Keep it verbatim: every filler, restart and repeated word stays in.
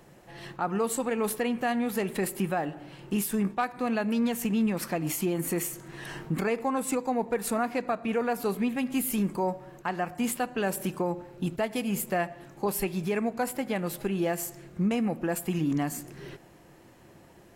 Habló sobre los treinta años del festival y su impacto en las niñas y niños jaliscienses. Reconoció como personaje Papirolas dos mil veinticinco al artista plástico y tallerista José Guillermo Castellanos Frías, Memo Plastilinas.